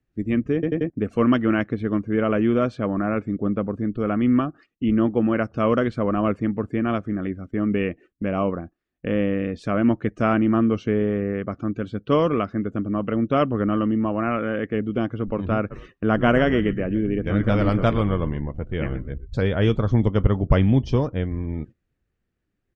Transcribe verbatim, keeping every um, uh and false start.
de forma que una vez que se concediera la ayuda se abonara el cincuenta por ciento de la misma y no como era hasta ahora que se abonaba el cien por ciento a la finalización de, de la obra. Eh, sabemos que está animándose bastante el sector, la gente está empezando a preguntar porque no es lo mismo abonar eh, que tú tengas que soportar uh-huh. la carga que que te ayude directamente. Tienes que adelantarlo, no es lo mismo, efectivamente. O sea, hay otro asunto que preocupa y mucho. En...